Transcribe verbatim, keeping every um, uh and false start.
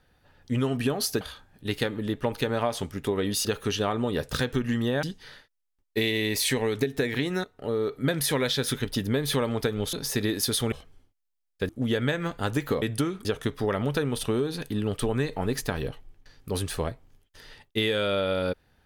une ambiance, c'est-à-dire les, cam- les plans de caméra sont plutôt réussis, c'est-à-dire que généralement il y a très peu de lumière. Et sur le Delta Green, euh, même sur la chasse aux cryptides, même sur la montagne monstrueuse, c'est les, ce sont les... où il y a même un décor. Les deux, c'est-à-dire que pour la montagne monstrueuse, ils l'ont tourné en extérieur, dans une forêt. Et, euh,